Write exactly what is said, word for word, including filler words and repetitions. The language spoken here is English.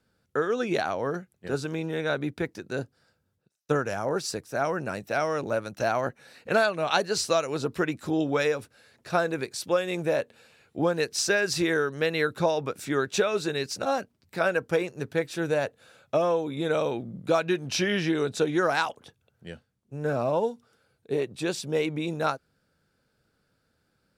early hour yeah. doesn't mean you're going to be picked at the third hour, sixth hour, ninth hour, eleventh hour. And I don't know, I just thought it was a pretty cool way of kind of explaining that when it says here, many are called but few are chosen, it's not kind of painting the picture that, oh, you know, God didn't choose you and so you're out. Yeah. No, it just may be not